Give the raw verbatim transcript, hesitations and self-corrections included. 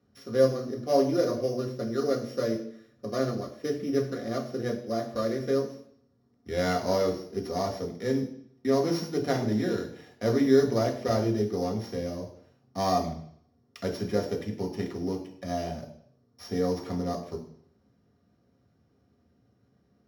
available. And Paul, you had a whole list on your website of, I don't know, what, fifty different apps that had Black Friday sales? Yeah, oh, it's awesome. And, you know, this is the time of the year. Every year, Black Friday, they go on sale. Um, I'd suggest that people take a look at sales coming up for